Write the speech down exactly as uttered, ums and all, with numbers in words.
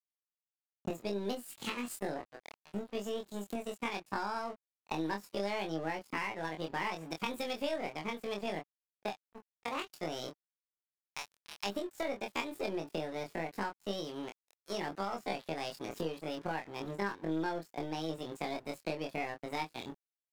has been miscast a little bit. I think because he's kind of tall and muscular and he works hard. A lot of people are. He's a defensive midfielder, defensive midfielder. But, but actually, I think sort of defensive midfielders for a top team, you know, ball circulation is hugely important, and he's not the most amazing sort of distributor of possession.